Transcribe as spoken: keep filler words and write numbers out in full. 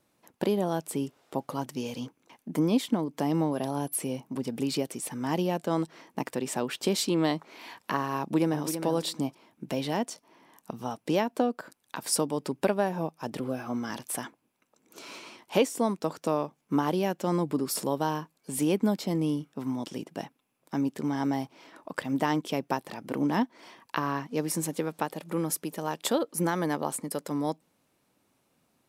pri relácii Poklad viery. Dnešnou témou relácie bude blížiaci sa maratón, na ktorý sa už tešíme a budeme ho budeme spoločne ho... bežať v piatok a v sobotu prvého a druhého marca. Heslom tohto maratónu budú slová zjednotení v modlitbe. A my tu máme okrem Danky aj Pátra Bruna. A ja by som sa teba, Páter Bruno, spýtala, čo znamená vlastne toto motto